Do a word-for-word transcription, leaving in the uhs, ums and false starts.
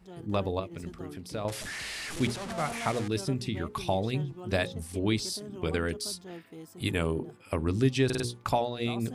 level up and improve himself. We talk about how to listen to your calling, that voice, whether it's, you know, a religious calling